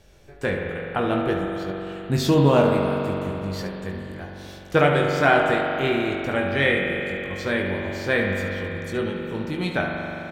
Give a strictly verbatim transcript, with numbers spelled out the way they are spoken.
Sempre a Lampedusa ne sono arrivati più di settemila. Traversate e tragedie che proseguono senza soluzione di continuità,